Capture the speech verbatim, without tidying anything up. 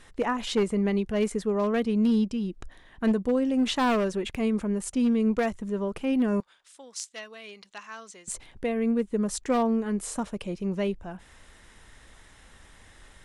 The ashes in many places were already knee-deep, and the boiling showers which came from the steaming breath of the volcano forced their way into the houses, bearing with them a strong and suffocating vapour.